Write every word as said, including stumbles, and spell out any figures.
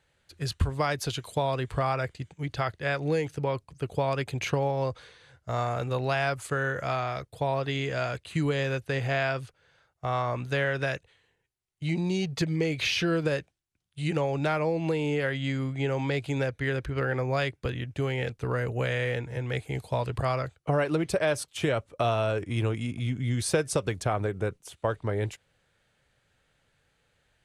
is provide such a quality product. We talked at length about the quality control uh, and the lab for uh, quality uh, Q A that they have um, there, that you need to make sure that, you know, not only are you, you know, making that beer that people are going to like, but you're doing it the right way and, and making a quality product. All right, let me t ask Chip, uh, you know, you, you said something, Tom, that, that sparked my interest.